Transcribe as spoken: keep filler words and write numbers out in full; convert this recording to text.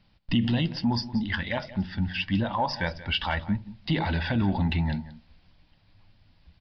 Die Blades mussten ihre ersten fünf Spiele auswärts bestreiten, die alle verloren gingen.